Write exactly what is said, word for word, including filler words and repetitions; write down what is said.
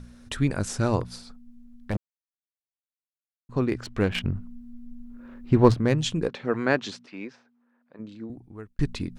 between ourselves and holy expression. He was mentioned at Her Majesty's, and you were pitied.